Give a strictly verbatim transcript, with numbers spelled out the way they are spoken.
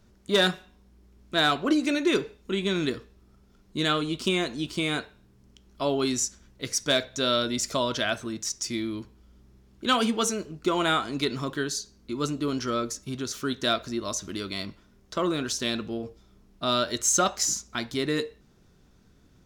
Yeah. Now, what are you going to do? What are you going to do? You know, you can't you can't always expect uh, these college athletes to... You know, he wasn't going out and getting hookers. He wasn't doing drugs. He just freaked out because he lost a video game. Totally understandable. Uh, it sucks. I get it.